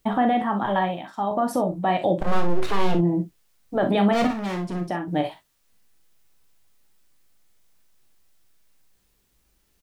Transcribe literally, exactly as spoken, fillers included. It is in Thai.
ไม่ค่อยได้ทำอะไรอะเขาก็ส่งไปอบรมแทนแบบยังไม่ได้ทำงานจริงจังเลย